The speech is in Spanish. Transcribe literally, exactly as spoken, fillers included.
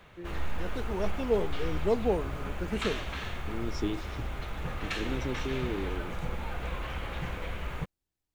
¿Ya te jugaste lo, el Bloodborne, el T F C? Ah, sí. Apenas hace